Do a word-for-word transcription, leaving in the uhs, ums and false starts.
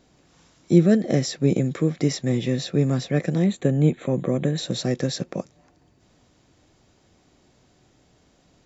even as we improve these measures we must recognise the need for broader societal support